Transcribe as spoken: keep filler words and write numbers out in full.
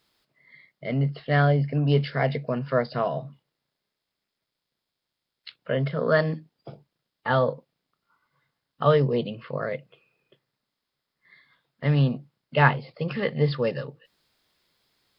And its finale is going to be a tragic one for us all. But until then, I'll, I'll be waiting for it. I mean, guys, think of it this way, though.